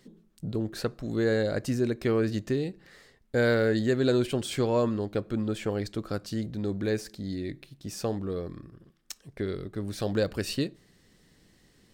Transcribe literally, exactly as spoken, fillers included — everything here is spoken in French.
donc ça pouvait attiser la curiosité. Euh, il y avait la notion de surhomme, donc un peu de notion aristocratique, de noblesse qui, qui, qui semble, euh, que, que vous semblez apprécier.